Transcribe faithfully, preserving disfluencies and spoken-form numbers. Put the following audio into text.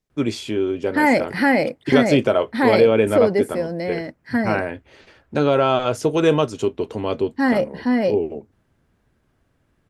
ングリッシュじゃないですはい、か。はい、気がはい、ついたらはい、我々習ってたそうですのって。よね。はい、はい。だから、そこでまずちょっと戸惑っはい、たのはい。と、